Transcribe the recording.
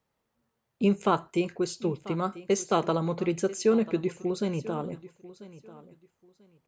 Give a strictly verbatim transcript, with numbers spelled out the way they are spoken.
Infatti, quest'ultima è stata la motorizzazione più diffusa in Italia.